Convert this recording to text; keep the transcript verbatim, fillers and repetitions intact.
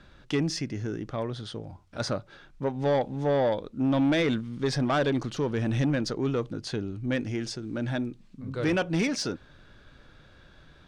gensidighed i Paulus' ord. Altså, hvor, hvor, hvor normalt, hvis han var i den kultur, vil han henvende sig udelukkende til mænd hele tiden, men han vinder den hele tiden.